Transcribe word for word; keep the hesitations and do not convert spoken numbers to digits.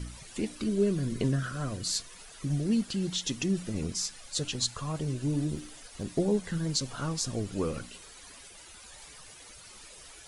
fifty women in a house whom we teach to do things such as carding wool and all kinds of household work.